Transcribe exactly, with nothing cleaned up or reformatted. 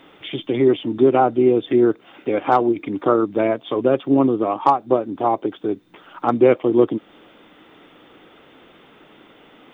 just to hear some good ideas here at how we can curb that. So that's one of the hot button topics that I'm definitely looking